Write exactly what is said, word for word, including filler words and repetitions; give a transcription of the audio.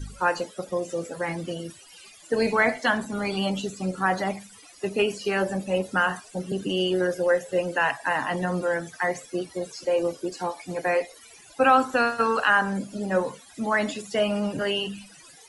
project proposals around these. So we've worked on some really interesting projects, the face shields and face masks and P P E resourcing that uh, a number of our speakers today will be talking about. But also, um, you know, more interestingly,